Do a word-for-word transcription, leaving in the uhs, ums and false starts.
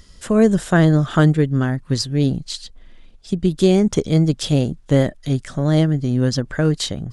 Before the final hundred mark was reached, he began to indicate that a calamity was approaching.